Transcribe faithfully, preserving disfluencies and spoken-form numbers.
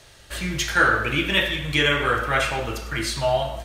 huge curve, but even if you can get over a threshold that's pretty small,